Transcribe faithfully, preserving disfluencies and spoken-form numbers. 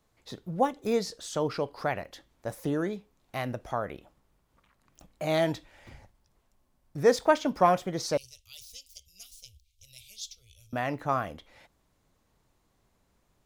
So what is social credit? The theory and the party. And this question prompts me to say that I think that nothing in the history of mankind